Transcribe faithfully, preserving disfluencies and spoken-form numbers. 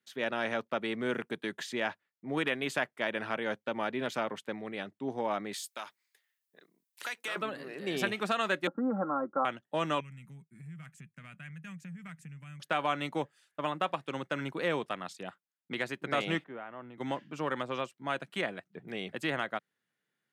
kasvien aiheuttavia myrkytyksiä, muiden nisäkkäiden harjoittamaa dinosaurusten munien tuhoamista. Kaikkea, no, niin. Sä niin kuin sanot, että jo siihen aikaan on ollut niin kuin hyväksyttävää, tai en tiedä, onko se hyväksynyt vai onko tämä vaan niin kuin, tavallaan tapahtunut, mutta tämmöinen niin kuin eutanasia, mikä sitten taas niin. nykyään on niin kuin suurimmassa osassa maita kielletty. Niin. Et siihen aikaan